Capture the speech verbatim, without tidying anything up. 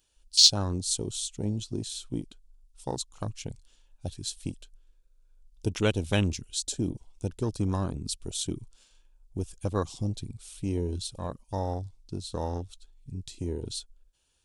sounds so strangely sweet, falls crouching at his feet. The dread avengers, too, that guilty minds pursue, with ever-haunting fears, are all dissolved in tears.